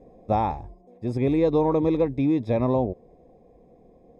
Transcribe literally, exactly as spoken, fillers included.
था, जिसके लिए दोनों ने मिलकर टीवी चैनलों